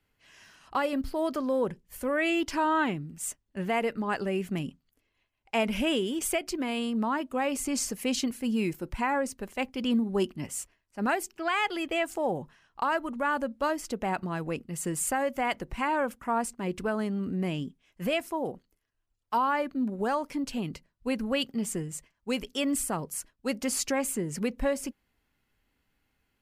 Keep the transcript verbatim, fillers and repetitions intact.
I implored the Lord three times that it might leave me. And he said to me, my grace is sufficient for you, for power is perfected in weakness. So most gladly, therefore, I would rather boast about my weaknesses, so that the power of Christ may dwell in me. Therefore, I'm well content with weaknesses, with insults, with distresses, with persecution.